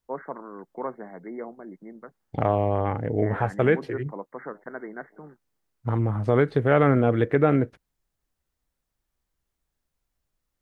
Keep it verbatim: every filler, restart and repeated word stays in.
ستاشر كرة ذهبية هما الاتنين بس. اه، وما يعني حصلتش لمدة دي. تلتاشر سنة بينافسوا. ما حصلتش فعلا ان قبل كده ان